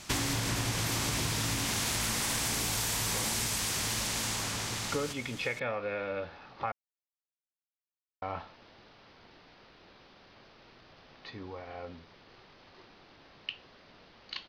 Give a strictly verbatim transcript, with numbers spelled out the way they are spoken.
Good, you can check out uh, uh, to um,